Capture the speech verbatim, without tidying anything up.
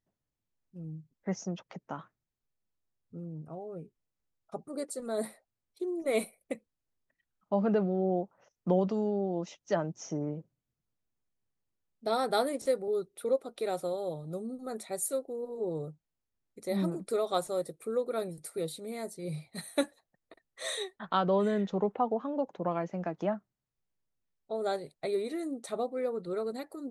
음, 그랬으면 좋겠다. 음, 어, 바쁘겠지만 힘내. 어, 근데 뭐, 너도 쉽지 않지. 나, 나는 이제 뭐 졸업학기라서 논문만 잘 쓰고 이제 응. 한국 들어가서 이제 블로그랑 유튜브 열심히 해야지. 아, 너는 졸업하고 한국 돌아갈 생각이야? 어, 나, 아, 이 일은 잡아보려고 노력은 할